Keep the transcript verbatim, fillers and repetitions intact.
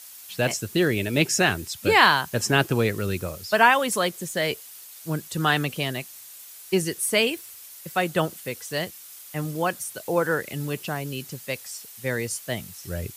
That's the theory, and it makes sense, but yeah. that's not the way it really goes. But I always like to say when, to my mechanic, is it safe if I don't fix it? And what's the order in which I need to fix various things? Right.